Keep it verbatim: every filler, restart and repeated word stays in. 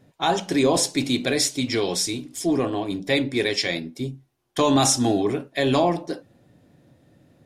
Altri ospiti prestigiosi furono in tempi recenti Thomas More e Lord